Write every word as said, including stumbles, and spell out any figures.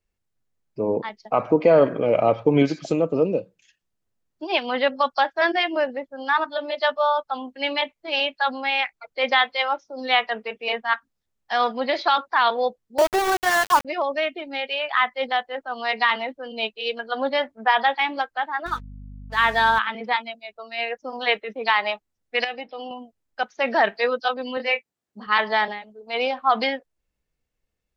तो अच्छा। आपको क्या, आपको म्यूजिक सुनना पसंद है? नहीं, मुझे प- पसंद है म्यूजिक सुनना। मतलब मैं जब कंपनी में थी तब मैं आते जाते वक्त सुन लिया करती थी ऐसा। अ, मुझे शौक था वो वो भी मुझे हॉबी हो गई थी मेरी, आते जाते समय गाने सुनने की। मतलब मुझे ज्यादा टाइम लगता था ना ज्यादा आने जाने में, तो मैं सुन लेती थी गाने। फिर अभी तुम कब से घर पे हो, तो अभी मुझे बाहर जाना है। मेरी हॉबी